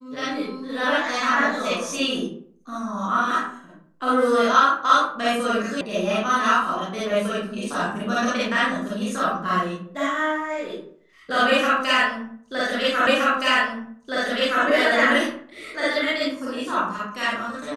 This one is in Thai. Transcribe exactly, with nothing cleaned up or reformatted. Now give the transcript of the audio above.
แล้วแล้วนะคะมันเซ็กซี่อ๋อเอาเลยอ้ออ้อใบเฟิร์นคือใหญ่ใหญ่มากนะขอมันเป็นใบเฟิร์นคนที่สองคุณว่าก็เป็นบ้านเหมือนคนที่สองไปได้เราไปทำกันเราจะไปทำไปทำกันเราจะไปทำด้วยอะไรไหมเราจะไม่เป็นคนที่สองทับกันอ้อก็จะ